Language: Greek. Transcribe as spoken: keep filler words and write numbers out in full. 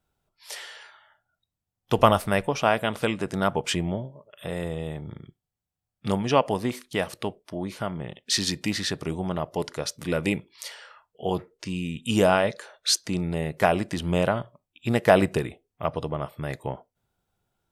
Το Παναθηναϊκός ΑΕΚ, αν θέλετε την άποψή μου, ε, νομίζω αποδείχθηκε αυτό που είχαμε συζητήσει σε προηγούμενα podcast, δηλαδή ότι η ΑΕΚ στην καλή της μέρα είναι καλύτερη από τον Παναθηναϊκό.